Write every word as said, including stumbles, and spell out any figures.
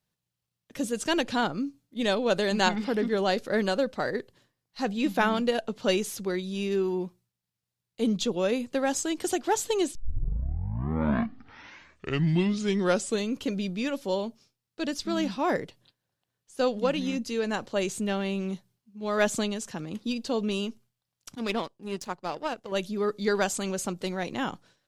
because it's going to come, you know, whether in that part of your life or another part. Have you mm-hmm. found a place where you enjoy the wrestling? Because like wrestling is, and losing wrestling can be beautiful, but it's really mm-hmm. hard. So what mm-hmm. do you do in that place knowing more wrestling is coming? You told me, and we don't need to talk about what, but like you were, you're wrestling with something right now.